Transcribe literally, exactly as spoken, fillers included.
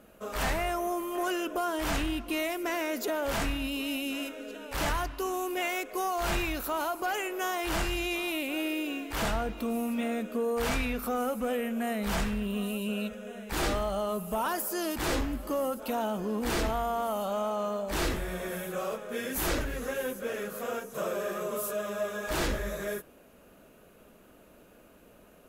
ऐ उम्मुल बानी के मैं जबी, क्या तुम्हें कोई खबर नहीं, क्या तुम्हें कोई खबर नहीं, अब्बास तुमको क्या हुआ। मेरा पिसर है बेखतर